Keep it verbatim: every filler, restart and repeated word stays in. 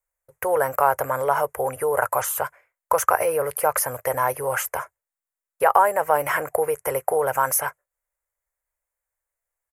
tuulen kaataman lahopuun juurakossa, koska ei ollut jaksanut enää juosta. Ja aina vain hän kuvitteli kuulevansa: